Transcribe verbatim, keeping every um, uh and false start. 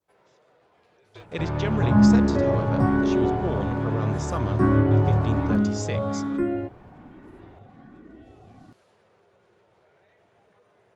It is generally accepted, however, that she was born around the summer of fifteen thirty-six.